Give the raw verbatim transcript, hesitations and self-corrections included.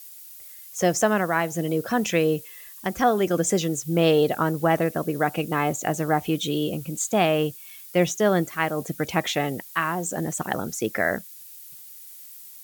So if someone arrives in a new country, until a legal decision is made on whether they'll be recognized as a refugee and can stay, they're still entitled to protection as an asylum seeker.